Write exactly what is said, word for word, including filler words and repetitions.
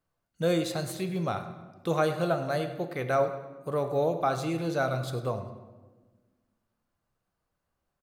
नै सानस्त्रि बिमा दहाय होलांनाय पॅकेटआव रग' बाजि रोजा रांसो दं।